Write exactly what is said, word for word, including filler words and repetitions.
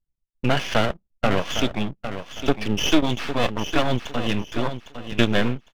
Massa, alors second, alors sauf une seconde fois au quarante-troisième tour, de même,